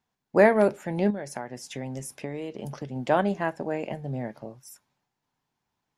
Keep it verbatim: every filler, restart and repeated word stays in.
Ware wrote for numerous artists during this period, including Donny Hathaway and the Miracles.